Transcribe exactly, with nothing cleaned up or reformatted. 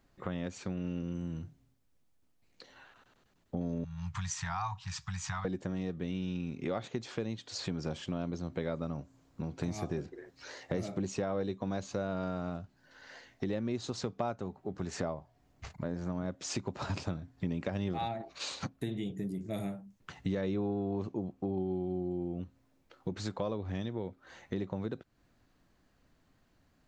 Conhece um, um policial, que esse policial ele também é bem. Eu acho que é diferente dos filmes, acho que não é a mesma pegada, não. Não tenho Ah, certeza. Esse ah, policial, ele começa. Ele é meio sociopata, o, o policial. Mas não é psicopata, né? E nem carnívoro. ah, entendi, entendi. Aham. E aí o, o, o, o psicólogo Hannibal, ele convida